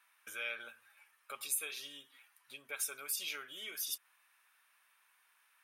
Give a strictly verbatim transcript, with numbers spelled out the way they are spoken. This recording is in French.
elle, quand il s'agit d'une personne aussi jolie, aussi